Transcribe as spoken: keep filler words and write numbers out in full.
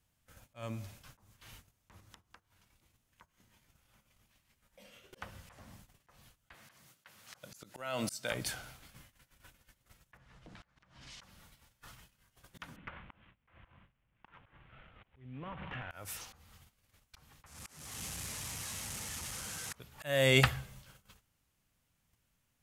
Um, that's the ground state. We must have that A